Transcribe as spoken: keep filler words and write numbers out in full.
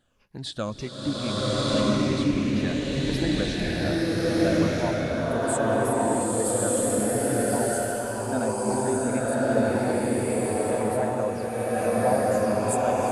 and started digging into this picture as they rescued her. They were off. No, no,